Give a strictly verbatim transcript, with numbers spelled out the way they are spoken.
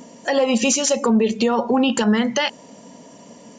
El edificio se convirtió únicamente